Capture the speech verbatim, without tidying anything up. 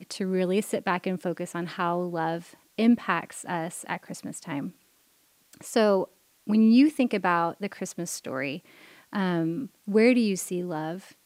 to really sit back and focus on how love impacts us at Christmas time. So when you think about the Christmas story, um, where do you see love